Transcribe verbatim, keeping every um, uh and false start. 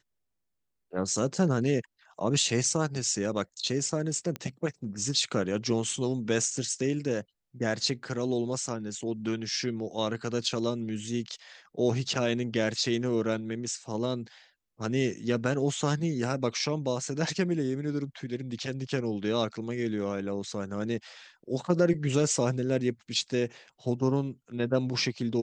Ya zaten hani abi şey sahnesi ya bak şey sahnesinden tek başına dizi çıkar ya. Jon Snow'un Bastards değil de gerçek kral olma sahnesi, o dönüşüm, o arkada çalan müzik, o hikayenin gerçeğini öğrenmemiz falan. Hani ya ben o sahneyi ya bak şu an bahsederken bile yemin ediyorum tüylerim diken diken oldu ya, aklıma geliyor hala o sahne. Hani o kadar güzel sahneler yapıp işte Hodor'un neden bu şekilde